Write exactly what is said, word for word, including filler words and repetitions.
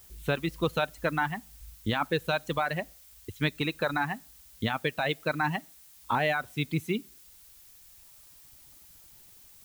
Service को search करना है, यहाँ पे सर्च बार है, इसमें क्लिक करना है, यहाँ पे टाइप करना है I R C T C.